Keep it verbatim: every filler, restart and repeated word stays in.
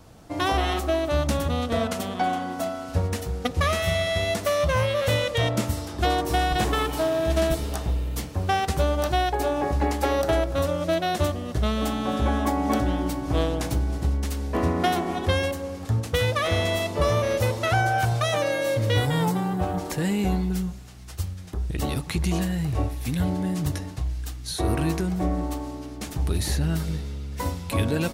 Di lei finalmente sorridono, poi sale, chiude la